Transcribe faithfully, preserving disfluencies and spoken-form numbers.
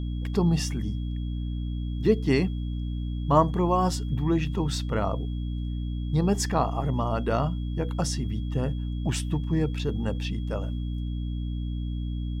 to myslí. Děti, mám pro vás důležitou zprávu. Německá armáda, jak asi víte, ustupuje před nepřítelem.